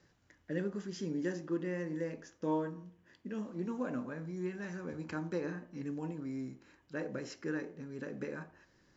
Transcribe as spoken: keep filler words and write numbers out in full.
I never go fishing we just go there relax ton you know you know what or not when we realise ah when we come back ah in the morning we ride bicycle right then we ride back ah